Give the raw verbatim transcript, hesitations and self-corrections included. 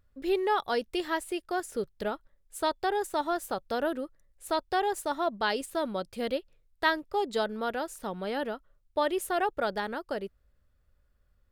ଭିନ୍ନ ଐତିହାସିକ ସୂତ୍ର ସତରଶହ ସତର ରୁ ସତରଶହ ବାଇଶ ମଧ୍ୟରେ ତାଙ୍କ ଜନ୍ମର ସମୟର ପରିସର ପ୍ରଦାନ କରି